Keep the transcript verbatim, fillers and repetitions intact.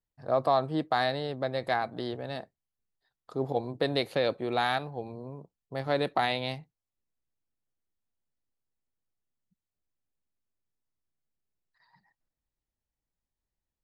แล้วตอนพี่ไปนี่บรรยากาศดีไหมเนี่ยคือผมเป็นเด็กเสิร์ฟอยู่ร้านผมไม่ค่อยได้ไปไง